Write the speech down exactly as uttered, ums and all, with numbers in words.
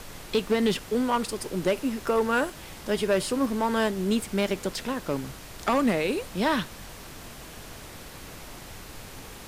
Ik ben dus onlangs tot de ontdekking gekomen dat je bij sommige mannen niet merkt dat ze klaarkomen. Oh nee? Ja.